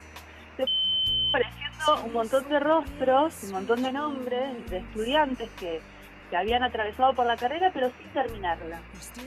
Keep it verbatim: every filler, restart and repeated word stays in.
Se apareciendo un montón de rostros, un montón de nombres de estudiantes que, que habían atravesado por la carrera pero sin terminarla.